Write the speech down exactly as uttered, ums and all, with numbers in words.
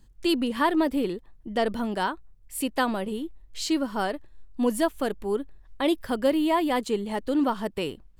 ती बिहारमधील दरभंगा, सीतामढी, शिवहर, मुझफ्फरपूर आणि खगरिया या जिल्ह्यांतून वाहते.